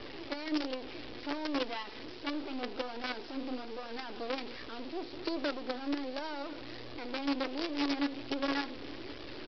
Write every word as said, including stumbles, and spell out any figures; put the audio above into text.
family told me that something was going on, something was going on, but then I'm too stupid because I'm in love, and then believing him, he went up